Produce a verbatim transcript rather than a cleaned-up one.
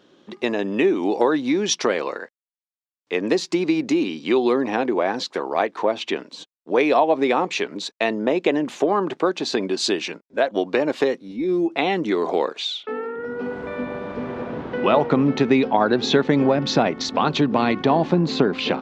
in a new or used trailer. In this D V D, you'll learn how to ask the right questions, weigh all of the options, and make an informed purchasing decision that will benefit you and your horse. Welcome to the Art of Surfing website, sponsored by Dolphin Surf Shop.